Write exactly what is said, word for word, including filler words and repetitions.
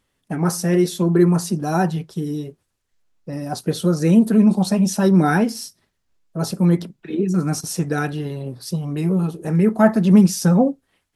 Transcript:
É uma série sobre uma cidade que é, as pessoas entram e não conseguem sair mais. Elas ficam meio que presas nessa cidade, assim, meio, é meio quarta dimensão.